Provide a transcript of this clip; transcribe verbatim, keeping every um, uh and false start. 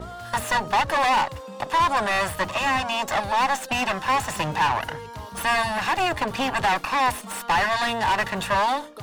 So buckle up. The problem is that A I needs a lot of speed and processing power. So how do you compete without costs spiraling out of control?